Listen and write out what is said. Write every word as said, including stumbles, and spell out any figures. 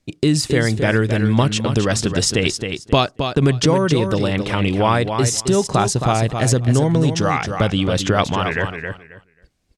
is faring better than much of the rest of the state, but the majority of the land countywide is still classified as abnormally dry by the U S Drought Monitor.